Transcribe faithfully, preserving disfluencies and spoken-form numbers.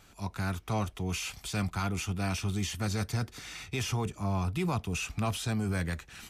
akár tartós szemkárosodáshoz is vezethet, és hogy a divatos napszemüvegek